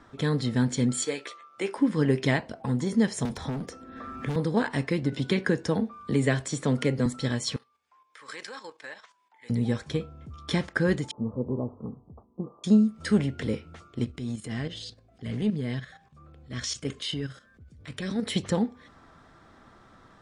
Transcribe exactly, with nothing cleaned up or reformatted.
Les du vingtième siècle découvrent le Cap en mille neuf cent trente. L'endroit accueille depuis quelque temps les artistes en quête d'inspiration. Pour Edward Hopper, le New-Yorkais, Cap Cod est une révélation. Ici, tout lui plaît. Les paysages, la lumière, l'architecture. À quarante-huit ans,